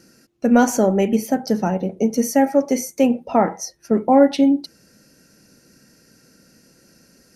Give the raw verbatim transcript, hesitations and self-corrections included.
The muscle may be subdivided into several distinct parts from origin to